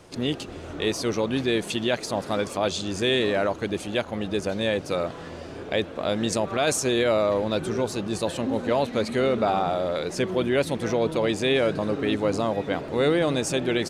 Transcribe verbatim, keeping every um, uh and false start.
techniques. Et c'est aujourd'hui des filières qui sont en train d'être fragilisées, et alors que des filières qui ont mis des années à être, à être mises en place. Et euh, on a toujours cette distorsion de concurrence parce que bah, ces produits-là sont toujours autorisés dans nos pays voisins européens. Oui, oui, on essaye de l'exporter.